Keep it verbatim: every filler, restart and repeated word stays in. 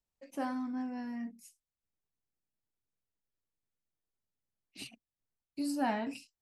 Tamam, evet. Güzel.